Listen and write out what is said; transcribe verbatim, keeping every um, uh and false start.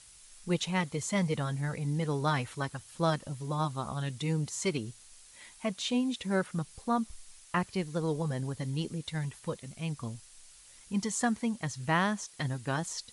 which had descended on her in middle life like a flood of lava on a doomed city, had changed her from a plump, active little woman with a neatly turned foot and ankle into something as vast and august